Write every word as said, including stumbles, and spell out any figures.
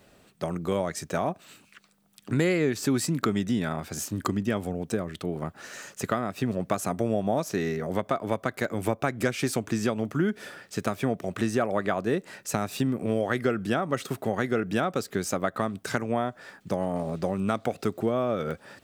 dans le gore, et cetera. Mais c'est aussi une comédie, hein. Enfin, c'est une comédie involontaire, je trouve. Hein. C'est quand même un film où on passe un bon moment. C'est, on va pas, on va pas, on va pas gâcher son plaisir non plus. C'est un film où on prend plaisir à le regarder. C'est un film où on rigole bien. Moi, je trouve qu'on rigole bien parce que ça va quand même très loin dans, dans n'importe quoi. Euh,